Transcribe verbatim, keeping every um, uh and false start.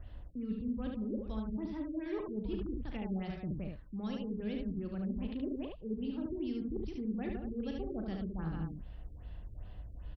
ইউটিউবত মোৰ পঞ্চাছ হাজাৰৰো অধিক ছাবস্ক্ৰাইবাৰ আছে। মই এইদৰে ভিডিঅ' বনাই থাকিলে এদিন হয়তো ইউটিউব চিলভাৰ প্লে বাটন বঁটাটো পাম।